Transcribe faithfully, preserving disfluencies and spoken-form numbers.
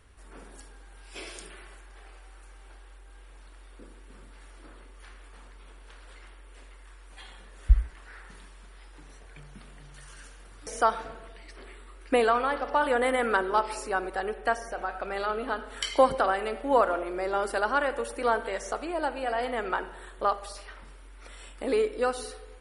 Meillä on aika paljon enemmän lapsia, mitä nyt tässä, vaikka meillä on ihan kohtalainen kuoro, niin meillä on siellä harjoitustilanteessa vielä vielä enemmän lapsia. Eli jos